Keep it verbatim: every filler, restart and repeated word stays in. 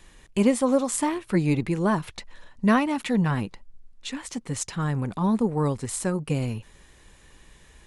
It is a little sad for you to be left, night after night, just at this time when all the world is so gay.